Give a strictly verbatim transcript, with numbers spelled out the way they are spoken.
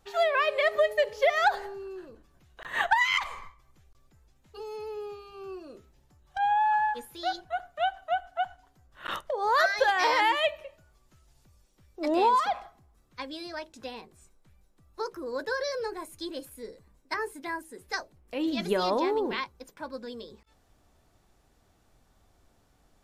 Actually, write Netflix and chill. You see? What I the heck? What? I really like to dance. 僕踊るのが好きです。ダンスダンス。So, if you ever see a jamming rat, it's probably me.